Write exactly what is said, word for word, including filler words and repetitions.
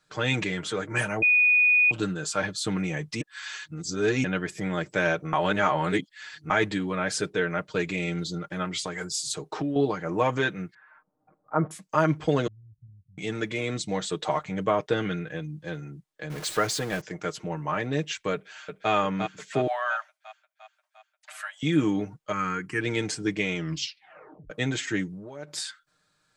playing games. They're like, man, I in this, I have so many ideas and everything like that, and I do when I sit there and I play games, and, and I'm just like, oh, this is so cool, like I love it, and I'm I'm pulling in the games more so talking about them and and and and expressing. I think that's more my niche. But um for for you uh getting into the games industry, what